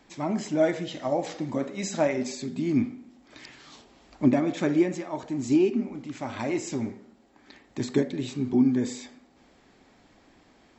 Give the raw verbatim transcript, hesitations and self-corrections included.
zwangsläufig auf, dem Gott Israels zu dienen. Und damit verlieren sie auch den Segen und die Verheißung des göttlichen Bundes.